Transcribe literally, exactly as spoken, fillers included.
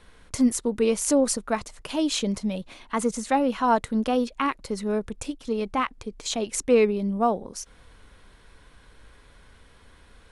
will be a source of gratification to me, as it is very hard to engage actors who are particularly adapted to Shakespearean roles.